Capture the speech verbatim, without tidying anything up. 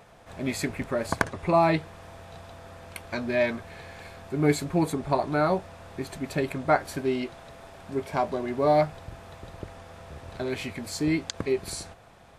and you simply press apply. And then the most important part now is to be taken back to the, the tab where we were, and as you can see, it's